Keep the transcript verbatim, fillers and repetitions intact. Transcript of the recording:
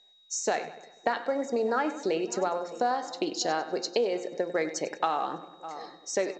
So that brings me nicely to our first feature, which is the rhotic R. So